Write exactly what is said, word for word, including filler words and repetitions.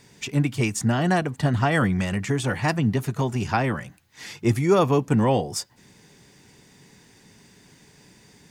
which indicates nine out of ten hiring managers are having difficulty hiring. If you have open roles,